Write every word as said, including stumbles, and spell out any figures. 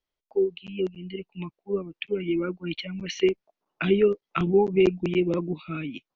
ko ugiye ugendera ku makuru abaturage baguhaye cyangwa se ayo abo beguye baguhaye